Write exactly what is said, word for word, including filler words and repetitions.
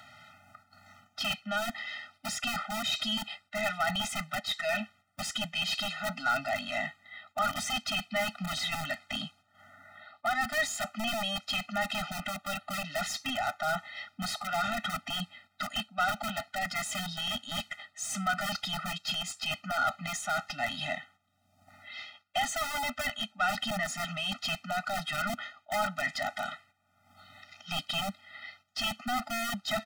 चेतना उसके होश की पहलवानी से बचकर उसके देश की हद लांघ आई है और उसे चेतना एक मुजरिम लगती। और अगर सपने में चेतना के होठों पर कोई लफ्ज भी आता, मुस्कुराहट होती, तो इकबाल को लगता जैसे ये एक स्मगल की हुई चीज चेतना अपने साथ लाई है। ऐसा होने पर इकबाल की नजर में चेतना का जुर्म और बढ़ जाता। लेकिन चेतना को जब